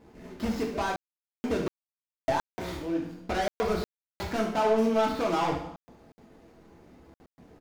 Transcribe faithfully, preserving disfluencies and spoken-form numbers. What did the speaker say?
que se paga trinta reais para você cantar o hino nacional.